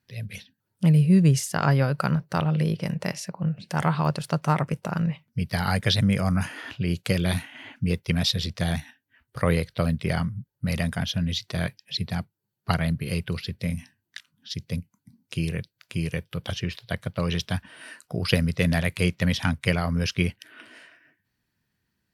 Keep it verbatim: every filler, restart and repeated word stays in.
eteenpäin. Eli hyvissä ajoin kannattaa olla liikenteessä, kun sitä rahoitusta tarvitaan. Niin. Mitä aikaisemmin on liikkeellä miettimässä sitä projektointia meidän kanssa, niin sitä, sitä parempi ei tule sitten, sitten kiire, kiire tuota syystä tai toisesta, kun useimmiten näillä kehittämishankkeilla on myöskin